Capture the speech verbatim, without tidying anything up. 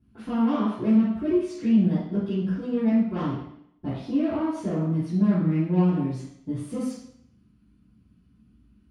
Far off ran a pretty streamlet looking clear and bright, but here also in its murmuring waters the sis